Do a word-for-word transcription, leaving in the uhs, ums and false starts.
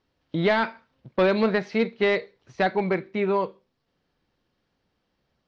Y ya podemos decir que se ha convertido